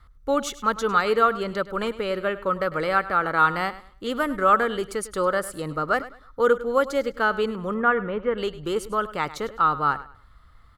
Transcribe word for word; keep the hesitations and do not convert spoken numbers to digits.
புட்ஜ் மற்றும் ஐ-ராட் என்ற புனைப்பெயர்கள் கொண்ட விளையாட்டாளரான இவன் ராடர்லிச்சஸ் டோரஸ் என்பவர் ஒரு புவர்ட்டோ ரிக்காவின் முன்னாள் மேஜர் லீக் பேஸ்பால் கேச்சர் ஆவார்.